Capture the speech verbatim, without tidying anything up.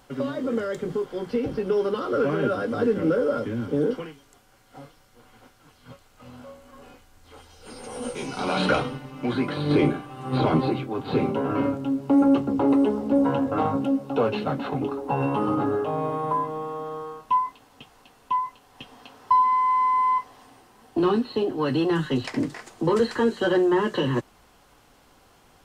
Five American football teams in Northern Ireland. I, I didn't know that. Yeah. Yeah. In Alaska, Musikszene, zwanzig Uhr zehn. Deutschlandfunk. neunzehn Uhr die Nachrichten. Bundeskanzlerin Merkel hat